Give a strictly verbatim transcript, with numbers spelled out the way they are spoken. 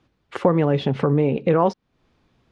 formulation for me. It also